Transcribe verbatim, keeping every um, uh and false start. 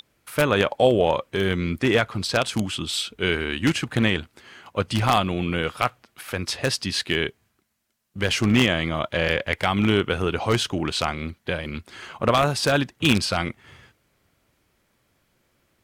falder jeg over, øh, det er Koncerthusets øh, YouTube-kanal, og de har nogle øh, ret fantastiske versioneringer af, af gamle, hvad hedder det, højskolesange derinde. Og der var særligt en sang,